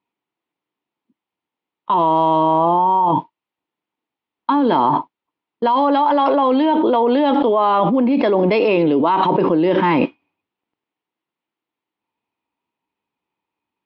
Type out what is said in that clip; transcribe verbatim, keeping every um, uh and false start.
อ๋ออ้าวเหรอแล้วแล้วแล้วเราเลือกเราเลือกตัวหุ้นที่จะลงได้เองหรือว่าเขาเป็นคนเลือกให้